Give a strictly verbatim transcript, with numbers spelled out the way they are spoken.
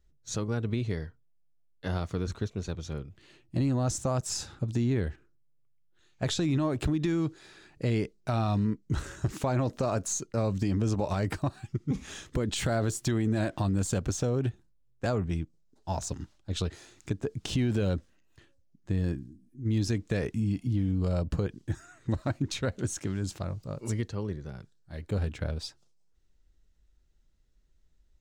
So glad to be here uh, for this Christmas episode. Any last thoughts of the year? Actually, you know what? Can we do a um, final thoughts of the invisible icon, but Travis doing that on this episode? That would be awesome. Actually, get the cue the the music that y- you uh, put behind Travis giving his final thoughts. We could totally do that. All right, go ahead, Travis.